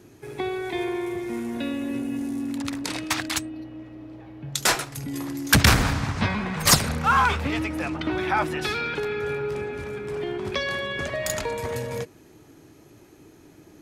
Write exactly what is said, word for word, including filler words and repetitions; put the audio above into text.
Keep hitting them. We have this.